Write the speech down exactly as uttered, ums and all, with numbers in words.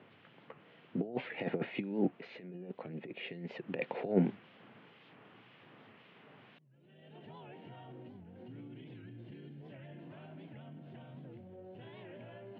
Both have a few similar convictions back home.